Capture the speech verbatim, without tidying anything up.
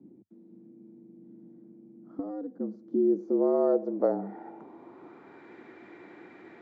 Харьковские свадьбы.